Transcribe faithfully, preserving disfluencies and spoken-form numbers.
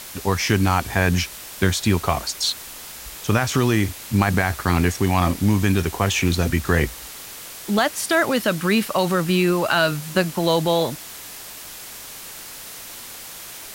or should not hedge their steel costs. So that's really my background. If we want to move into the questions, that'd be great. Let's start with a brief overview of the global